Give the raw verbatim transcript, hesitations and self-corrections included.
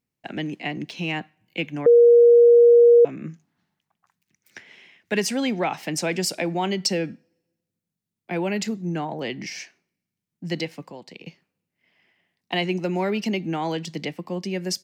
them and, and can't ignore them. But it's really rough. And so I just, I wanted to, I wanted to acknowledge the difficulty. And I think the more we can acknowledge the difficulty of this